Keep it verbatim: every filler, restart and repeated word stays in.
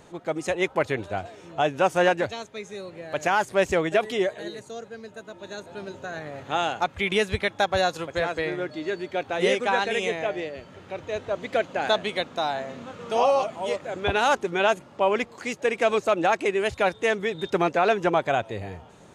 Commission एक percent था, आज दस हजार पचास पैसे हो गया, पचास पैसे हो गए, जबकि पहले सौ रुपए मिलता था, पचास रुपए मिलता है। हाँ, अब टीडीएस भी कटता है पचास रुपए पे, टीडीएस भी कटता है, ये कहानी है, करते हैं तब भी कटता है, तब भी कटता है। तो मेहनत मेहनत पब्लिक किस तरीके से समझा के इन्वेस्ट करते हैं, वित्त मंत्रालय में जमा कराते हैं।